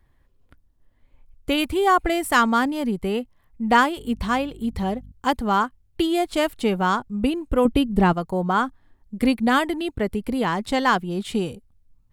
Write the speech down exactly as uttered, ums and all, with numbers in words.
તેથી આપણે સામાન્ય રીતે ડાયઈથાઈલ ઇથર અથવા ટીએચએફ જેવા બિન પ્રોટીક દ્રાવકોમાં ગ્રિગ્નાર્ડની પ્રતિક્રિયા ચલાવીએ છીએ.